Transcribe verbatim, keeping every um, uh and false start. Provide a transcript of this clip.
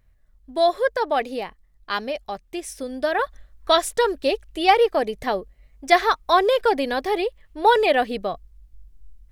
ବହୁତ ବଢ଼ିଆ! ଆମେ ଅତି ସୁନ୍ଦର କଷ୍ଟମ୍ କେକ୍ ତିଆରି କରିଥାଉ, ଯାହା ଅନେକ ଦିନ ଧରି ମନେ ରହିବ।